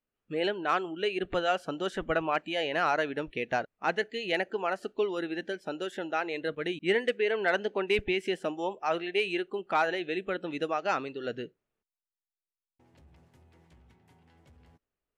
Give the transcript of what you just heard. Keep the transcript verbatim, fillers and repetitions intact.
மேலும் நான் உள்ளே இருப்பதால் சந்தோஷப்பட மாட்டியா என ஆரவிடம் கேட்டார். அதற்கு எனக்கு மனசுக்குள் ஒரு விதத்தில் சந்தோஷம்தான் என்றபடி இரண்டு பேரும் நடந்து கொண்டே பேசிய சம்பவம் அவர்களிடையே இருக்கும் காதலை வெளிப்படுத்தும் விதமாக அமைந்துள்ளது.